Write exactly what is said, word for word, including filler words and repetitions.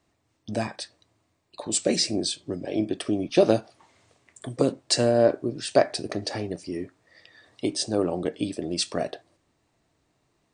that equal spacings remain between each other, but uh, with respect to the container view, it's no longer evenly spread.